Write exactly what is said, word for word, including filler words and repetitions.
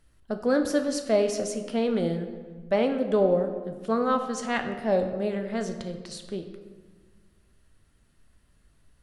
A glimpse of his face as he came in, banged the door, and flung off his hat and coat made her hesitate to speak.